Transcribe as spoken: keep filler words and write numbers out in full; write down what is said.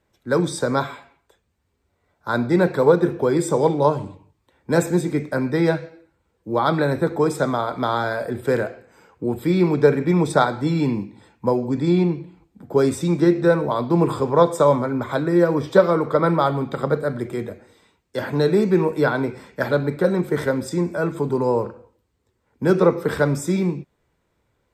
لو سمحت، عندنا كوادر كويسه والله، ناس مسكت انديه وعامله نتائج كويسه مع مع الفرق، وفي مدربين مساعدين موجودين كويسين جدا وعندهم الخبرات سواء المحليه واشتغلوا كمان مع المنتخبات قبل كده. احنا ليه بن... يعني احنا بنتكلم في خمسين ألف دولار، نضرب في خمسين